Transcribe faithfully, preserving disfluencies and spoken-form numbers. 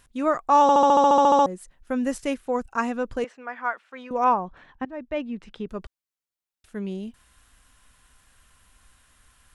You are all. From this day forth I have a place in my heart for you all, and I beg you to keep a place for me.